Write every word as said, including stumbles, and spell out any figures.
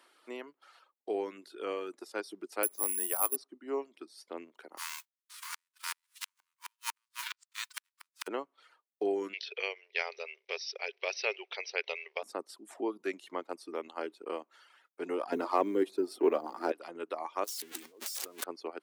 nehmen. Und äh, das heißt, du bezahlst dann eine Jahresgebühr, das ist dann, keine Ahnung. Und ähm, ja, dann was halt Wasser, du kannst halt dann Wasserzufuhr, denke ich mal, kannst du dann halt, äh, wenn du eine haben möchtest oder halt eine da hast und die nutzt, dann kannst du halt